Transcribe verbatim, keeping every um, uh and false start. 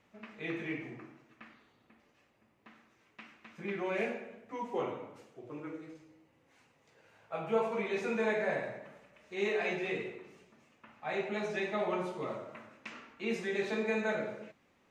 A three two, three row है two column. Open कर दिया। अब जो आपको रिलेशन दे रखा है ए आई जे आई प्लस जे का होल स्क्वायर, इस रिलेशन के अंदर